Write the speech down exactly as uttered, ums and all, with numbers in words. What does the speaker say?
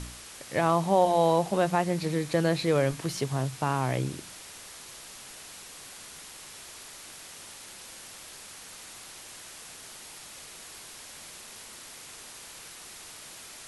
然后后面发现只是真的是有人不喜欢发而已。